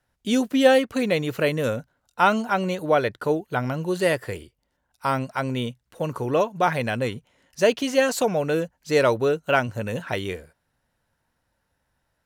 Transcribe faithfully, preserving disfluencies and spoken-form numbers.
U P आइ फैनायनिफ्रायनो आं आंनि वालेटखौ लांनांगौ जायाखै। आं आंनि फ'नखौल' बाहायनानै जायखिजाया समावनो जेरावबो रां होनो हायो।